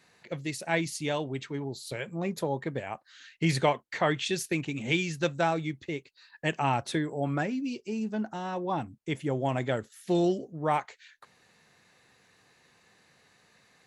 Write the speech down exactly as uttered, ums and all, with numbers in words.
of this A C L, which we will certainly talk about, he's got coaches thinking he's the value pick at R two or maybe even R one if you want to go full ruck